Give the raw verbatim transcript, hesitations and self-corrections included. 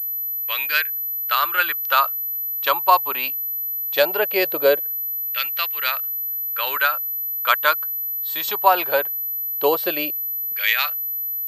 Bangar, Tamralipta, Champapuri, Chandraketugarh, దంతపుర, Gowda, Cuttack, Sisupalgarh, Tosali, Gaya,